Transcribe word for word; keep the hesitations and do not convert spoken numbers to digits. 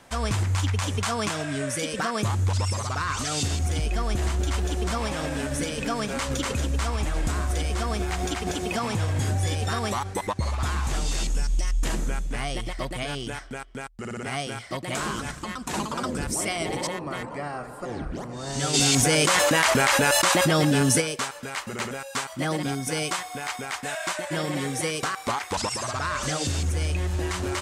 Going, keep it, keep it going, no music. Going, no music. Going, keep it, keep it going, no music. Going, keep it, keep it going, no music. Going, keep it, keep it going, no music. Going. Hey, okay. Hey, okay. I'm savage. Oh my God. No music. No music. No music. No music. No music.